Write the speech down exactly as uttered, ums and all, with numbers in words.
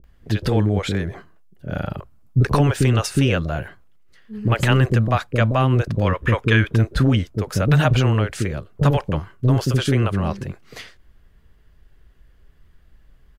till tolv år säger vi. Det kommer finnas fel där. Man kan inte backa bandet bara och plocka ut en tweet och så här, den här personen har gjort fel. Ta bort dem. De måste försvinna från allting.